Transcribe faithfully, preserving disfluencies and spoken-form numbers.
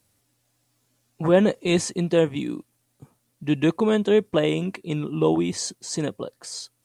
When is Interview, the documentary playing in Loews Cineplex?